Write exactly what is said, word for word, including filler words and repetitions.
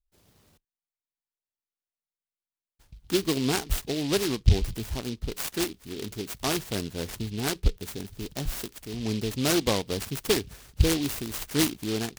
Google Maps already reported this, having put Street View into its iPhone version, has now put this into the S sixteen Windows Mobile versions too. Here we see Street View in action.